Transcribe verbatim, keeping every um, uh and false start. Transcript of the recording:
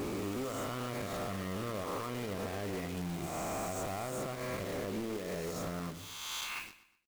iliyosimamishwa katika pwani ya bahari ya Hindi, sasa katika jiji la Dar es Salaam.